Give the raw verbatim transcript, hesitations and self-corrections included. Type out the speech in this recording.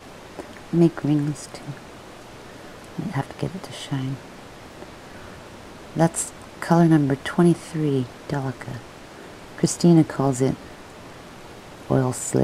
make rings too. I have to get it to shine. That's color number twenty-three, Delica. Christina calls it oil slick.